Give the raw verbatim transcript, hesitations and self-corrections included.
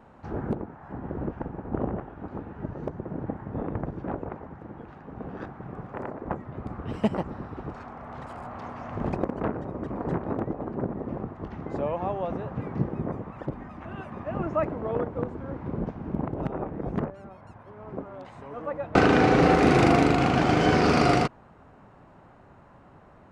So how was it? It was like a roller coaster. Uh, yeah, it was, uh, so it was like a